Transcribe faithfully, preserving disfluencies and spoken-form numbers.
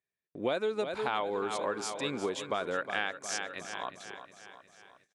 Whether the powers are distinguished by their acts and objects.